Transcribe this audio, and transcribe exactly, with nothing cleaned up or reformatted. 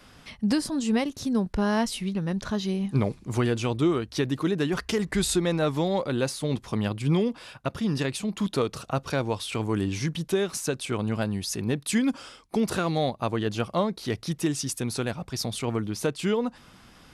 Deux sondes jumelles qui n'ont pas suivi le même trajet. Non, Voyager deux, qui a décollé d'ailleurs quelques semaines avant, la sonde première du nom, a pris une direction tout autre. Après avoir survolé Jupiter, Saturne, Uranus et Neptune, contrairement à Voyager un, qui a quitté le système solaire après son survol de Saturne,